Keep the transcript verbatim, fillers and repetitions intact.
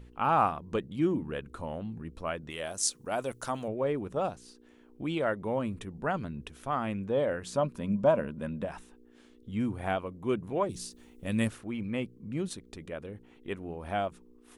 "Ah, but you, Redcomb," replied the ass, "rather come away with us. We are going to Bremen to find there something better than death. You have a good voice, and if we make music together, it will have